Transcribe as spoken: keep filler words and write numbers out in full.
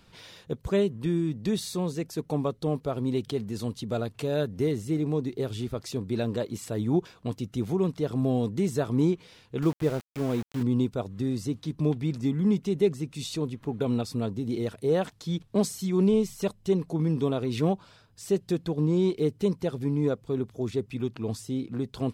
Près de deux cents ex-combattants, parmi lesquels des anti-Balaka, des éléments de R G faction Belanga et Sayou, ont été volontairement désarmés. L'opération a été menée par deux équipes mobiles de l'unité d'exécution du programme national D D R R qui ont sillonné certaines communes dans la région. Cette tournée est intervenue après le projet pilote lancé le trente